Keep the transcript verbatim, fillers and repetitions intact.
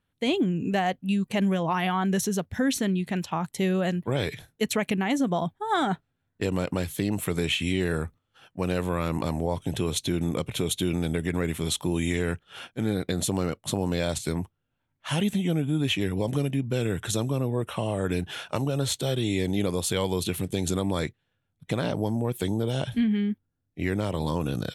thing that you can rely on. This is a person you can talk to, and right. it's recognizable. Huh. Yeah, my, my theme for this year, whenever I'm I'm walking to a student, up to a student, and they're getting ready for the school year, and then, and someone someone may ask them, how do you think you're going to do this year? Well, I'm going to do better because I'm going to work hard and I'm going to study. And, you know, they'll say all those different things. And I'm like, can I add one more thing to that? Mm-hmm. You're not alone in it.